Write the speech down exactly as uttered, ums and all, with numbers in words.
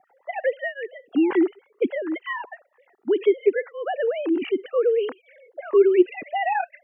which is super cool, by the way. You should totally, totally check that out.